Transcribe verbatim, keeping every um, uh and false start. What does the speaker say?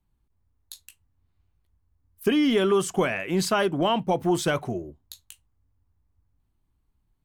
Three yellow square inside one purple circle.